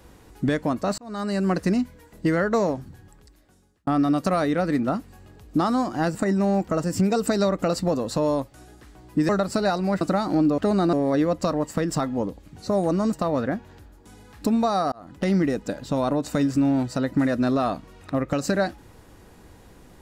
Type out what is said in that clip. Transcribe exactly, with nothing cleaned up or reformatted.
ಬೇಕು ಅಂತ. ಸೊ ನಾನು ಏನು ಮಾಡ್ತೀನಿ, ಇವೆರಡು ನನ್ನ ಹತ್ರ ಇರೋದ್ರಿಂದ ನಾನು ಆ್ಯಸ್ ಫೈಲ್ನು ಕಳಿಸಿ ಸಿಂಗಲ್ ಫೈಲ್ ಅವ್ರು ಕಳಿಸ್ಬೋದು. ಸೊ ಇದು ಫೋಲ್ಡರ್ಸಲ್ಲಿ ಆಲ್ಮೋಸ್ಟ್ ಹತ್ರ ಒಂದು ನಾನು ಐವತ್ತು ಅರವತ್ತು ಫೈಲ್ಸ್ ಆಗ್ಬೋದು. ಸೊ ಒಂದೊಂದು ತಾವಾದರೆ ತುಂಬ ಟೈಮ್ ಹಿಡಿಯುತ್ತೆ. ಸೊ ಅರವತ್ತು ಫೈಲ್ಸ್ನು ಸೆಲೆಕ್ಟ್ ಮಾಡಿ ಅದನ್ನೆಲ್ಲ ಅವ್ರು ಕಳಿಸಿದ್ರೆ